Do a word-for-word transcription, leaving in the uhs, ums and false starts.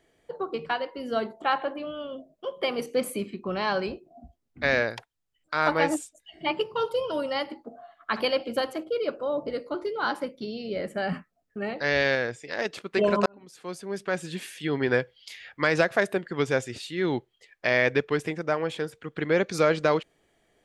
É porque cada episódio trata de um, um tema específico, né, ali. É. Ah, Só que a gente mas quer que continue, né? Tipo, aquele episódio você queria, pô, eu queria que continuasse aqui, essa, né? é, assim, é, tipo, tem que tratar como se fosse uma espécie de filme, né? Mas já que faz tempo que você assistiu, é, depois tenta dar uma chance pro primeiro episódio da última.